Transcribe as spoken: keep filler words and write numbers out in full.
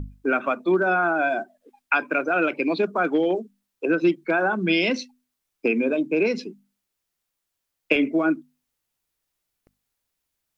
la factura atrasada, la que no se pagó, es decir, cada mes genera intereses. En cuanto